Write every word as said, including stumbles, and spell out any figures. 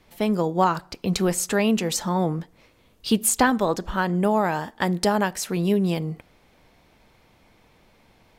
Fingal walked into a stranger's home. He'd stumbled upon Nora and Donnoch's reunion.